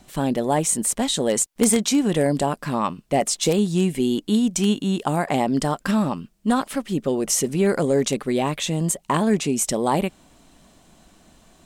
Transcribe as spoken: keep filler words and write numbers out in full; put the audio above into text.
find a licensed specialist, visit Juvederm dot com. That's J U V E D E R M dot com. Not for people with severe allergic reactions, allergies to light